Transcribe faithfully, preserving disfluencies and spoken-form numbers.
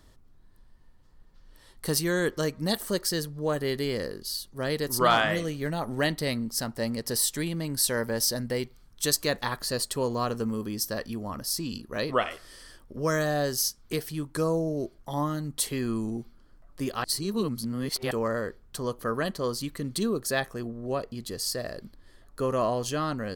Because you're like Netflix is what it is, right? It's right. not really, you're not renting something. It's a streaming service, and they just get access to a lot of the movies that you want to see, right? Right. Whereas if you go on to the iTunes store to look for rentals, you can do exactly what you just said. Go to all genres,